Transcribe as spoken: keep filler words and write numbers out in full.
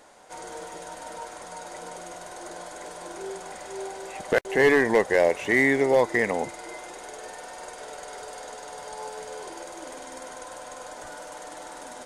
Spectators, look out. See the volcano.